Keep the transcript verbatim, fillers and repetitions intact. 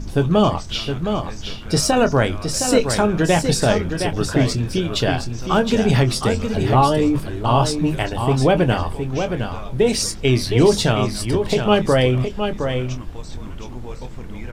of March, of March, to celebrate, to celebrate six hundred episodes of Recruiting Future, I'm going to be hosting a live Ask Me Anything webinar. webinar. This is your chance to pick my brain, pick my brain